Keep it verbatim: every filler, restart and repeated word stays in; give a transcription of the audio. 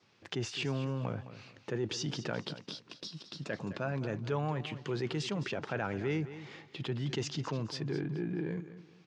questions, euh, tu as des psys qui, qui, qui, qui t'accompagnent là-dedans et tu te poses des questions. Puis après l'arrivée, tu te dis qu'est-ce qui compte, c'est de, de, de